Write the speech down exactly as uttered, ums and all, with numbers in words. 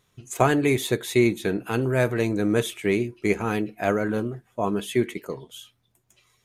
He finally succeeds in unraveling the mystery behind Arolem Pharmaceuticals.